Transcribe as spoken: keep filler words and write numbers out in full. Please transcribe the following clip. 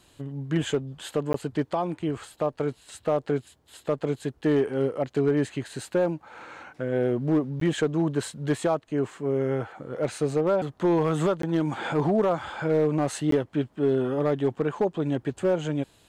більше ста двадцяти танків, ста тридцяти артилерійських систем, більше двох десятків ер ес зе ве. По зведенням ГУРа у нас є радіоперехоплення, підтвердження.